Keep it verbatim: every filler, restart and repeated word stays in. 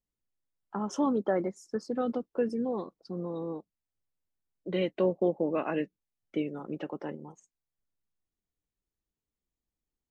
あ、そうみたいです。スシロー独自の、その、冷凍方法があるっていうのは見たことあります。